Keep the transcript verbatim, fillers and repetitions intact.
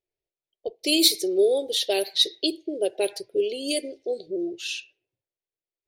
Op tiisdeitemoarn besoargje se iten by partikulieren oan hûs.